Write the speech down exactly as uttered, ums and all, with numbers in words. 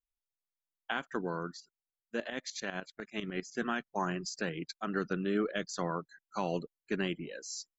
Afterwards, the XChat became a semi-client state under the new exarch called Gennadius.